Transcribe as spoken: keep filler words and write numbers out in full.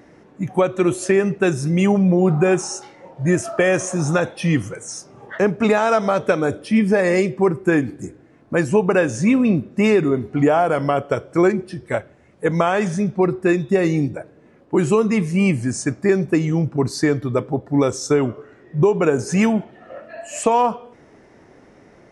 e quatrocentas mil mudas de espécies nativas. Ampliar a mata nativa é importante, mas o Brasil inteiro ampliar a Mata Atlântica é mais importante ainda, pois onde vive setenta e um por cento da população do Brasil, só